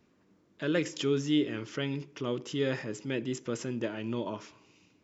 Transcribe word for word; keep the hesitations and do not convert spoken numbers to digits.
Alex Josey and Frank Cloutier has met this person that I know of